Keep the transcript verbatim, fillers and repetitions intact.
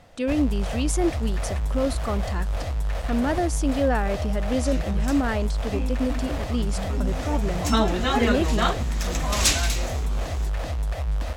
During these recent weeks of close contact, her mother's singularity had risen in her mind to the dignity, at least, of a problem.